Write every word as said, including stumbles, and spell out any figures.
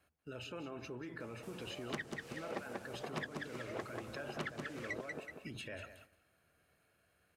La zona on s'ubica l'explotació és una plana que es troba entre les localitats de Canet lo Roig i Xert.